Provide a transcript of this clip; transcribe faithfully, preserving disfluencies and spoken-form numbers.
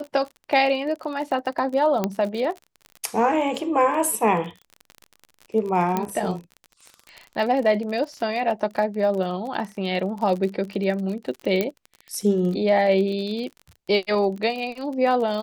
tô querendo começar a tocar violão, sabia? Ah, é, que massa! Que massa! Então, na verdade, meu sonho era tocar violão, assim, era um hobby que eu queria muito ter. Sim. E aí eu ganhei um violão